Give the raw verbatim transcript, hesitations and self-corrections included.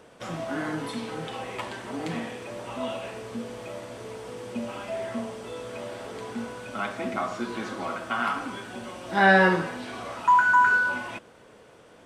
I think I'll sit this one out. Um.